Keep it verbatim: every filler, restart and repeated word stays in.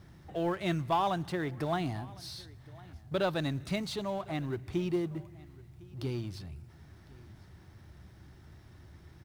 or involuntary glance, but of an intentional and repeated gazing.